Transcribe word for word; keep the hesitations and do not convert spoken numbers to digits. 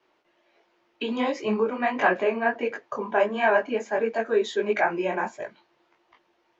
Inoiz ingurumen kalteengatik konpainia bati ezarritako isunik handiena zen.